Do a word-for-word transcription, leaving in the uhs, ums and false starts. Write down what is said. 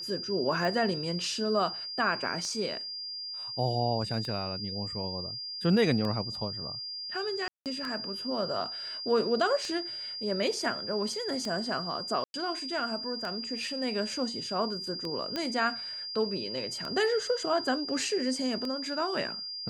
自助，我还在里面吃了大闸蟹。哦，我想起来了，你跟我说过的，就那个牛肉还不错是吧？他们家其实还不错的，我我当时也没想着，我现在想想哈，早知道是这样，还不如咱们去吃那个寿喜烧的自助了，那家都比那个强。但是说实话，咱们不试之前也不能知道呀。